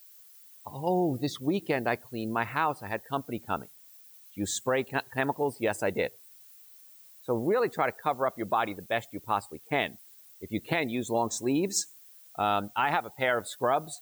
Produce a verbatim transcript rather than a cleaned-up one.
Oh, this weekend I cleaned my house. I had company coming. Do you spray chemicals? Yes, I did. So really try to cover up your body the best you possibly can. If you can, use long sleeves. Um, I have a pair of scrubs